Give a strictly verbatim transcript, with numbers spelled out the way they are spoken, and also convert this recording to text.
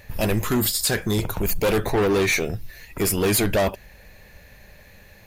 An improved technique with better correlation is laser Doppler.